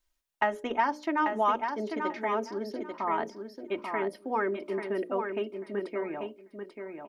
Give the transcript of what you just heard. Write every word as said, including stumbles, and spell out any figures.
As the astronaut As walked the astronaut into the translucent pod, it transformed, it transformed into an opaque, into material. An opaque material.